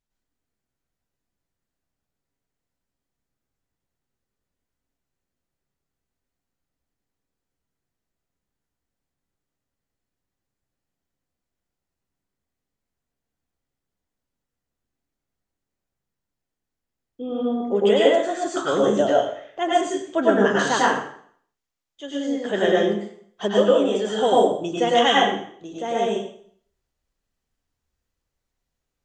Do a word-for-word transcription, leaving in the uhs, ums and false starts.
嗯，我觉得这是可以的，但是不能马上，就是可能很多年之后，你再看，你再